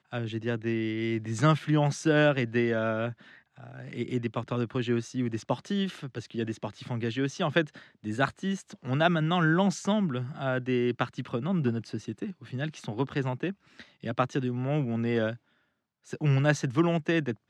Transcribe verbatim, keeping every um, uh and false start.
heu, je vais dire des des influenceurs et des, heu heu et et des porteurs de projets aussi ou des sportifs, parce qu'il y a des sportifs engagés aussi, en fait, des artistes. On a maintenant l'ensemble, heu, des parties prenantes de notre société, au final, qui sont représentées et à partir du moment où on est, heu, c où on a cette volonté d'être